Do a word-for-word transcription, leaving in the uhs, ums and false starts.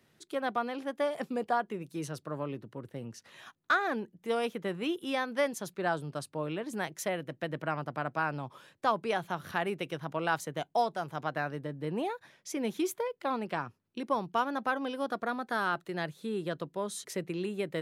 και να επανέλθετε μετά τη δική σας προβολή του Poor Things. Αν το έχετε δει ή αν δεν σας πειράζουν τα spoilers, να ξέρετε πέντε πράγματα παραπάνω τα οποία θα χαρείτε και θα απολαύσετε όταν θα πάτε να δείτε την ταινία, συνεχίστε κανονικά. Λοιπόν, πάμε να πάρουμε λίγο τα πράγματα από την αρχή για το πώς ξετυλίγεται